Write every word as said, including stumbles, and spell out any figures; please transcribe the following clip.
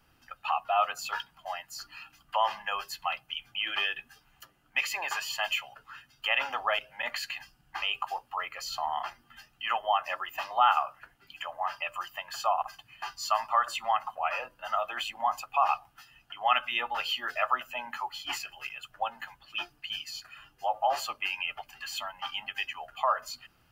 to pop out at certain points. Bum notes might be muted. Mixing is essential. Getting the right mix can make or break a song. You don't want everything loud. You don't want everything soft. Some parts you want quiet, and others you want to pop. You want to be able to hear everything cohesively as one complete piece, while also being able to discern the individual parts